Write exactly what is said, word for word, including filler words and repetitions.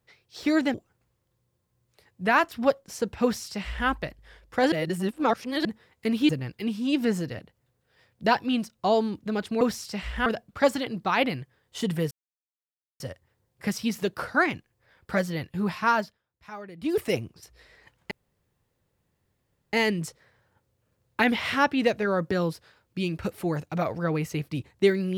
hear them. That's what's supposed to happen. President is if Martian is and he's in and he visited. That means all the much more supposed to have that President Biden should visit because he's the current president who has power to do things. And I'm happy that there are bills being put forth about railway safety. There